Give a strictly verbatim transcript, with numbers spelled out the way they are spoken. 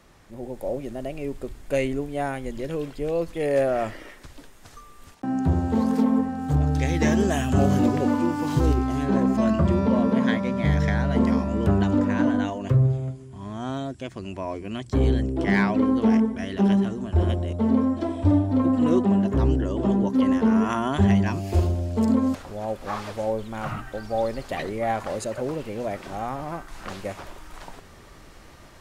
Hugo cổ nhìn nó đáng yêu cực kỳ luôn nha, nhìn dễ thương chưa kìa. Kế đến là mô hình của một chú voi elephant, chú voi với hai cái ngà khá là nhọn luôn, đâm khá là đau nè. Đó, cái phần vòi của nó chỉ lên cao luôn các bạn. Đây là cái thứ mà nó để hút nước mình đã tắm rửa nó quật vậy nè. Đó, hay lắm. Wow, con voi mà con voi nó chạy ra khỏi sở thú đó kìa các bạn. Đó, nhìn kìa.